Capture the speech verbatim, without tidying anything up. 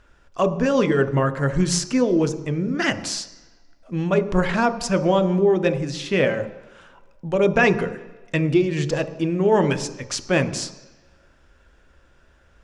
A billiard marker whose skill was immense might perhaps have won more than his share, but a banker engaged at enormous expense